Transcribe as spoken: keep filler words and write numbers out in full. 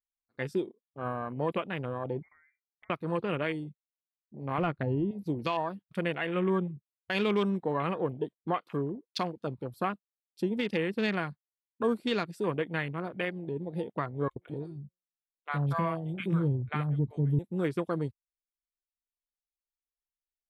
Cái sự, ờ, mâu thuẫn này nó đến là cái mâu thuẫn ở đây nó là cái rủi ro ấy, cho nên là anh luôn luôn anh luôn luôn cố gắng là ổn định mọi thứ trong tầm kiểm soát. Chính vì thế cho nên là đôi khi là cái sự ổn định này nó lại đem đến một hệ quả ngược, đấy là làm cho những cái người làm việc cùng với những người xung quanh mình